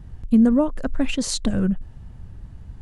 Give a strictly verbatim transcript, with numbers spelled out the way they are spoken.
In the rock a precious stone.